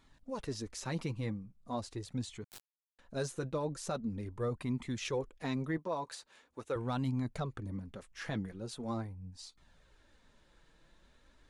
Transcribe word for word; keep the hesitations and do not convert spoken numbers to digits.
"What is exciting him?" asked his mistress, as the dog suddenly broke into short, angry barks with a running accompaniment of tremulous whines.